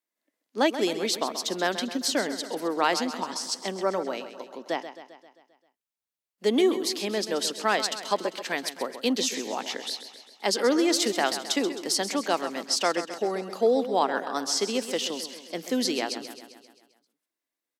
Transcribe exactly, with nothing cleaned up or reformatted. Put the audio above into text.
likely in response to mounting concerns over rising costs and runaway local debt. The news came as no surprise to public transport industry watchers. As early as two thousand two, the central government started pouring cold water on city officials' enthusiasm.